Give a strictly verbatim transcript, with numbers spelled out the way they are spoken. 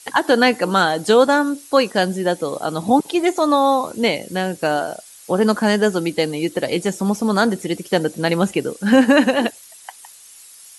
あとなんかまあ、冗談っぽい感じだと、あの、本気でその、ね、なんか、俺の金だぞみたいなの言ったら、え、じゃあそもそもなんで連れてきたんだってなりますけど。